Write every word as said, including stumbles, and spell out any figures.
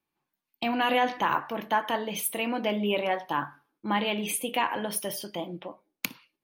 È una realtà portata all'estremo dell'irrealtà, ma realistica allo stesso tempo.